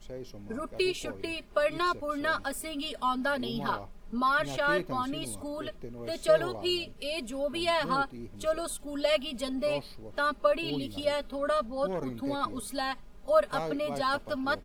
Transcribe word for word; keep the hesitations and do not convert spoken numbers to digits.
रुट्टी शुट्टी पढ़ना पुढ़ना असेंगी औंदा नहीं हा, मार शार पौनी स्कूल ते चलो भी ए जो भी है हा, चलो स्कूलै गी जंदे तां पढ़ी लिखियै थोड़ा बहुत उत्थुआं उसलै और अपने जागत मत